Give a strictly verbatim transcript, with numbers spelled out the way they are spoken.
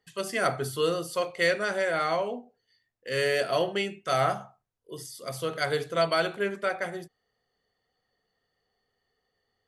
Tipo assim, ah, a pessoa só quer, na real, é, aumentar os- a sua carga de trabalho para evitar a carga de